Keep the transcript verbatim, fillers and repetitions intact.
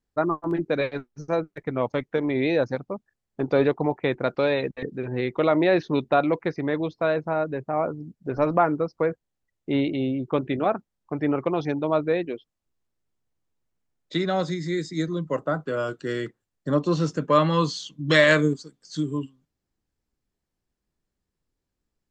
no me interesa de que no afecte mi vida, ¿cierto? Entonces yo como que trato de, de, de seguir con la mía, disfrutar lo que sí me gusta de esa, de esa, de esas bandas, pues, y, y continuar, continuar conociendo más de ellos. Sí, no, sí, sí, sí, es lo importante, ¿verdad? Que, que nosotros este, podamos ver su,